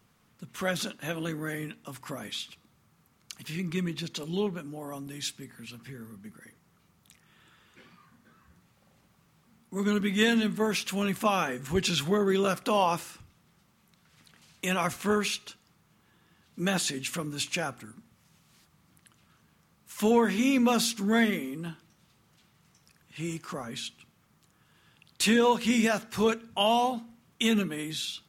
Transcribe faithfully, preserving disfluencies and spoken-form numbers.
the present heavenly reign of Christ. If you can give me just a little bit more on these speakers up here, it would be great. We're going to begin in verse twenty-five, which is where we left off in our first message from this chapter. For he must reign, he, Christ, till he hath put all enemies